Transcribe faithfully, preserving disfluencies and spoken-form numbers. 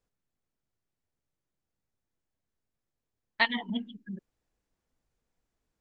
انا